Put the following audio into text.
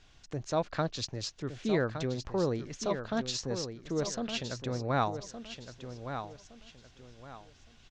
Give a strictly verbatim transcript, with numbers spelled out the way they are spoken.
Then self-consciousness through fear of doing poorly is self-consciousness through assumption of doing well.